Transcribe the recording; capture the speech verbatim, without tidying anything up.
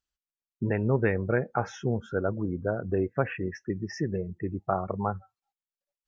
Nel novembre assunse la guida dei fascisti dissidenti di Parma.